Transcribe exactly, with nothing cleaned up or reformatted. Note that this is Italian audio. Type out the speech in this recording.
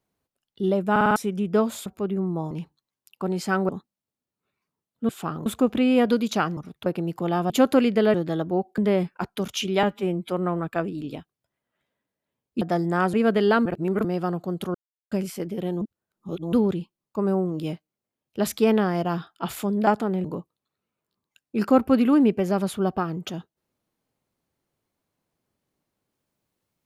levarsi di dosso il corpo di un moni, con il sangue. Lo fango. Lo scoprì a dodici anni, poi che mi colava i ciottoli della, della bocca attorcigliati intorno a una caviglia. Il dal naso, priva dell'ambra, mi premevano contro la bocca e il sedere nudo, duri come unghie. La schiena era affondata nel go. Il corpo di lui mi pesava sulla pancia.